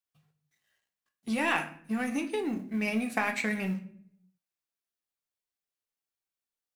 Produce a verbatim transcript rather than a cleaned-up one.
Yeah, you know, I think in manufacturing and